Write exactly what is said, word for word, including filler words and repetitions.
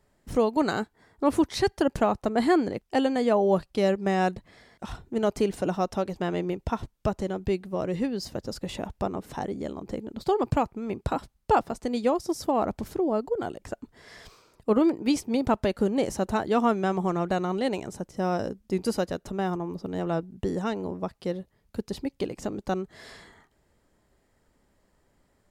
frågorna. De fortsätter att prata med Henrik. Eller när jag åker med, ja, vid något tillfälle har jag tagit med mig min pappa till någon byggvaruhus för att jag ska köpa någon färg eller någonting. Då står de och pratar med min pappa fast det är jag som svarar på frågorna liksom. Och då, visst, min pappa är kunnig så att han, jag har med mig honom av den anledningen. Så att jag, det är inte så att jag tar med honom som en jävla bihang och vacker kuttersmycke liksom, utan